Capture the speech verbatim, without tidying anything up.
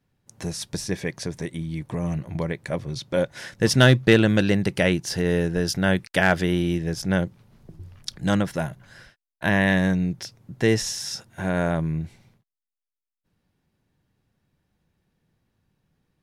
the specifics of the E U grant and what it covers. But there's no Bill and Melinda Gates here. There's no Gavi. There's no none of that. And this um,